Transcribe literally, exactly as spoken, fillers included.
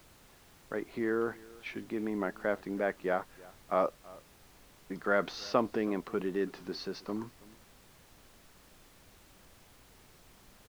right here should give me my crafting back. Yeah. Uh, grab something and put it into the system.